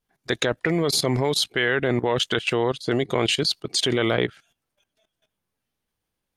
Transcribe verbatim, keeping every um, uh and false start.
The captain was somehow spared and washed ashore, semi-conscious but still alive.